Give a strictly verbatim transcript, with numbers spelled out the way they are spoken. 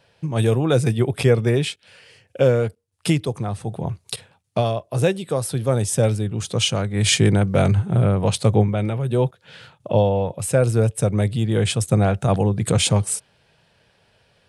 Magyarul, ez egy jó kérdés. Két oknál fogva. Az egyik az, hogy van egy szerzői lustaság, és én ebben vastagon benne vagyok. A, a szerző egyszer megírja, és aztán eltávolodik a saksz.